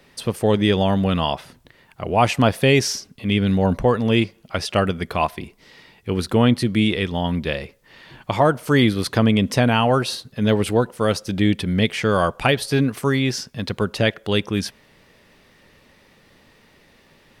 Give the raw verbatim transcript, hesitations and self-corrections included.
before the alarm went off. I washed my face, and even more importantly, I started the coffee. It was going to be a long day. A hard freeze was coming in ten hours, and there was work for us to do to make sure our pipes didn't freeze and to protect Blakely's